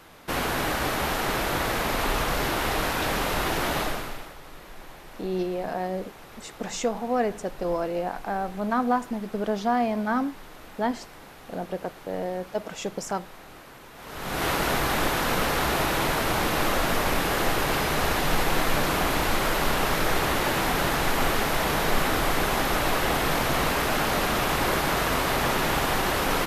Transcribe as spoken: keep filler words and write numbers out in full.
І про що говорить ця теорія? Вона, власне, відображає нам, знаєш, наприклад, те, про що писав